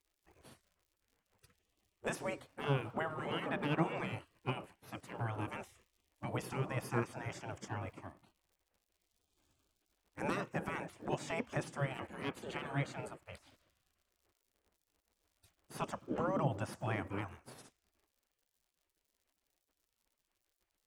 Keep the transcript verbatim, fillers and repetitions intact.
This week, uh, we're reminded not only of September eleventh, but we saw the assassination of Charlie Kirk. And that event will shape history and perhaps generations of people. Such a brutal display of violence.